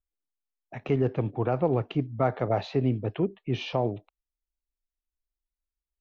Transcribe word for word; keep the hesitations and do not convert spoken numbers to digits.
Aquella temporada l'equip va acabar sent imbatut i dissolt.